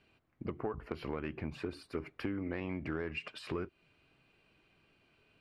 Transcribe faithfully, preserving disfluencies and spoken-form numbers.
The port facility consists of two main dredged slips.